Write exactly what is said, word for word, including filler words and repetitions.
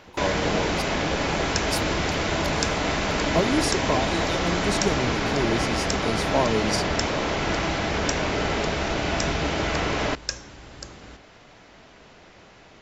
Are you surprised? I'm just getting curious as, as far as